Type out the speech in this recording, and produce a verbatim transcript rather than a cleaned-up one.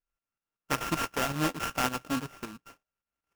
A cisterna estava com defeito.